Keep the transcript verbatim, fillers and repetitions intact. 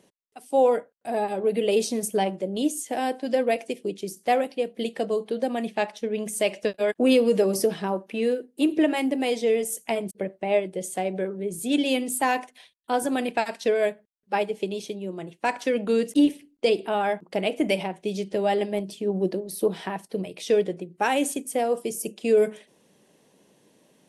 for uh, regulations like the NIS uh, two directive, which is directly applicable to the manufacturing sector. We would also help you implement the measures and prepare the Cyber Resilience Act. As a manufacturer, by definition, you manufacture goods. If they are connected, they have digital element, you would also have to make sure the device itself is secure.